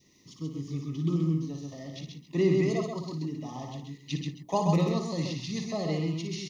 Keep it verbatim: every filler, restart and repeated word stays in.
cinquenta e cinco de dois mil e dezessete, prever a possibilidade de cobranças diferentes